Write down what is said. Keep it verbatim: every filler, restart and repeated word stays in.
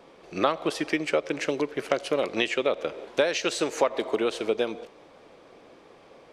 N-am constituit niciodată niciun grup infracțional, niciodată. De-aia și eu sunt foarte curios să vedem